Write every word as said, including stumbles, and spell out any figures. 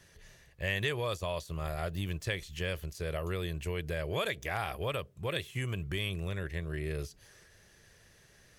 And it was awesome. I, I'd even text Jeff and said, I really enjoyed that. What a guy. What a what a human being Leonard Henry is.